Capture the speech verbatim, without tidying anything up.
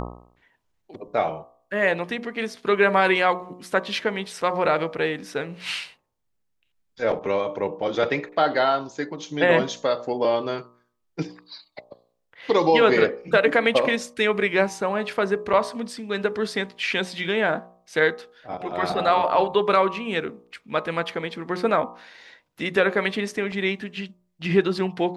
Total. É, não tem por que eles programarem algo estatisticamente desfavorável pra eles, sabe? É, o pro- propósito já tem que pagar não sei quantos É. milhões pra fulana E outra, promover. teoricamente o que eles têm obrigação é de fazer próximo de cinquenta por cento de chance de ganhar, certo? Proporcional ao Ah, dobrar o dinheiro, tipo, matematicamente proporcional. E teoricamente eles têm o direito de, de reduzir um pouco